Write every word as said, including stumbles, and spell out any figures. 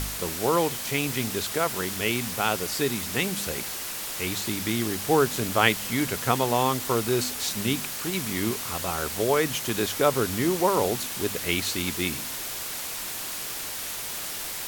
the world-changing discovery made by the city's namesake, A C B Reports invites you to come along for this sneak preview of our voyage to discover new worlds with A C B.